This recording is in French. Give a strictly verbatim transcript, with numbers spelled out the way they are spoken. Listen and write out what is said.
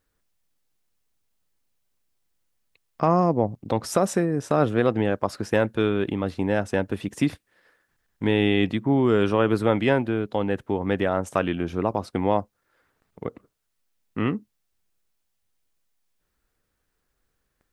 Ah bon, donc ça, c'est ça, je vais l'admirer parce que c'est un peu imaginaire, c'est un peu fictif. Mais du coup, euh, j'aurais besoin bien de ton aide pour m'aider à installer le jeu là parce que moi, ouais. Hmm.